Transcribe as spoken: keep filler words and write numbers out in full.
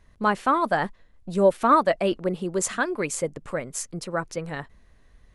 "My father? Your father ate when he was hungry," said the prince, interrupting her.